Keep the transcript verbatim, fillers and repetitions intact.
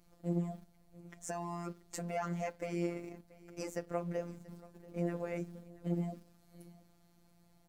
So to be unhappy is a problem in a way.